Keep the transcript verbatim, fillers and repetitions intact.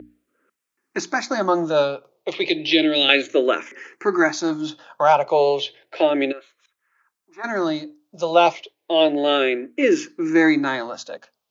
especially among the, if we can generalize the left, progressives, radicals, communists. Generally, the left online is very nihilistic.